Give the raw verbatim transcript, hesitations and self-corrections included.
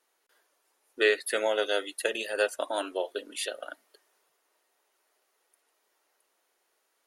به احتمال قویتری هدف آن واقع میشوند.